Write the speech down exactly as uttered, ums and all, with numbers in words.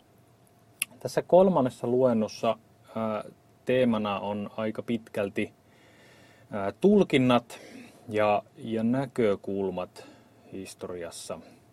Tässä kolmannessa luennossa ää, teemana on aika pitkälti ää, tulkinnat ja, ja näkökulmat historiassa.